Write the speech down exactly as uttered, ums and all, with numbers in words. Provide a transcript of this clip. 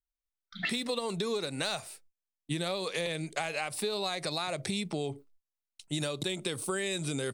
people don't do it enough, you know, and I, I feel like a lot of people, you know, think their friends and their